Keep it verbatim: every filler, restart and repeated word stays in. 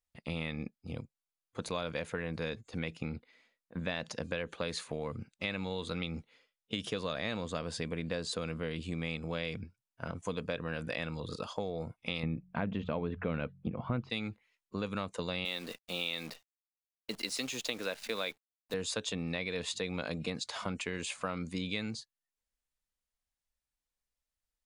and, you know, puts a lot of effort into to making that a better place for animals. I mean, he kills a lot of animals, obviously, but he does so in a very humane way um, for the betterment of the animals as a whole. And I've just always grown up, you know, hunting, living off the land. And it, it's interesting because I feel like there's such a negative stigma against hunters from vegans.